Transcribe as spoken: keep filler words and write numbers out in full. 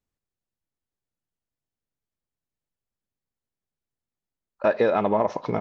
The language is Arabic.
آه، إيه، انا بعرف اقنع